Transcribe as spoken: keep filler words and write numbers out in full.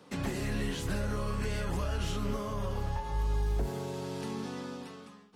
Тебе лишь здоровье важно.